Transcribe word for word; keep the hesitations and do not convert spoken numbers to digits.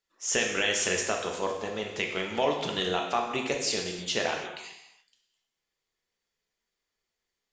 Sembra essere stato fortemente coinvolto nella fabbricazione di ceramiche.